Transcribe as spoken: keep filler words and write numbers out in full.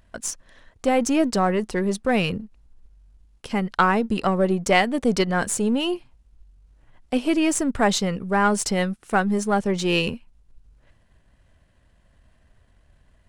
The idea darted through his brain. Can I be already dead that they did not see me? A hideous impression roused him from his lethargy.